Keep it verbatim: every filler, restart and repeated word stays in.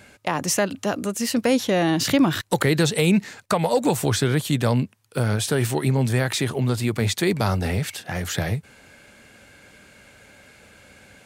Ja, dus dat, dat, dat is een beetje schimmig. Oké, okay, dat is één. Ik kan me ook wel voorstellen dat je dan... Uh, stel je voor, iemand werkt zich omdat hij opeens twee banen heeft, hij of zij...